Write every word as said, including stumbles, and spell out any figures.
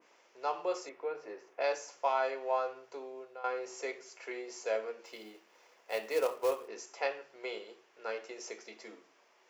number sequence is S five one two nine six three seven T and date of birth is tenth May nineteen sixty two.